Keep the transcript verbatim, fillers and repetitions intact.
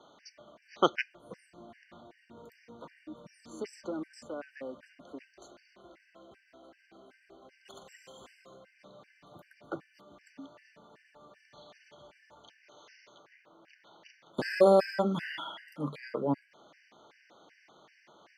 System survey complete. Um, okay, one.